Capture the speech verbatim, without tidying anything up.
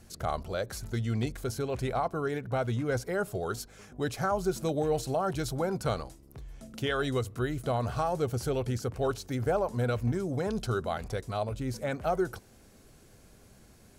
Complex, the unique facility operated by the U S Air Force, which houses the world's largest wind tunnel. Kerry was briefed on how the facility supports development of new wind turbine technologies and other